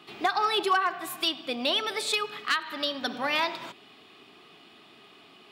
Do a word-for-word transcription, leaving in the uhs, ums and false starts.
Not only do I have to state the name of the shoe, I have to name the brand.